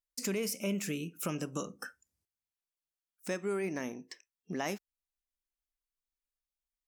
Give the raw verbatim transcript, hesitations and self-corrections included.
Today's entry from the book. February ninth. Life